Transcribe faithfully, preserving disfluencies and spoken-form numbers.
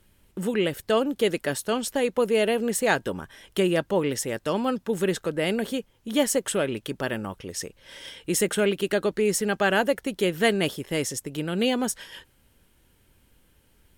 βουλευτών και δικαστών στα υποδιερεύνηση άτομα και η απόλυση ατόμων που βρίσκονται ένοχοι για σεξουαλική παρενόχληση. Η σεξουαλική κακοποίηση είναι απαράδεκτη και δεν έχει θέση στην κοινωνία μας.